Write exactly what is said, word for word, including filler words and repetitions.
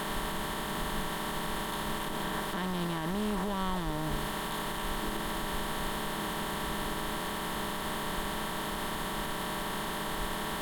anyịnya n'ihu anwụ.